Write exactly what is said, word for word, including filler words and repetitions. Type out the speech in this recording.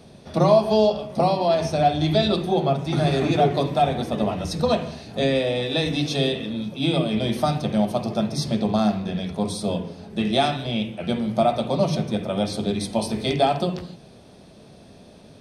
Provo, provo a essere al livello tuo, Martina, e riraccontare questa domanda. Siccome eh, lei dice, io e noi fan ti abbiamo fatto tantissime domande nel corso degli anni, abbiamo imparato a conoscerti attraverso le risposte che hai dato.